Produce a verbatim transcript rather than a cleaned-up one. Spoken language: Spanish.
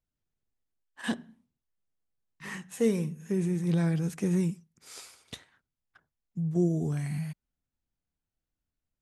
Sí, sí, sí, sí, la verdad es que sí. Bueno.